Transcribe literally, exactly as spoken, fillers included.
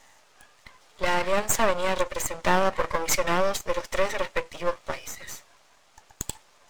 La alianza venía representada por comisionados de los tres respectivos países.